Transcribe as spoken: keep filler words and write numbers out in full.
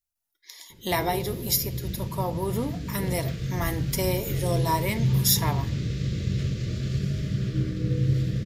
Labairu institutuko buru Ander Manterolaren osaba.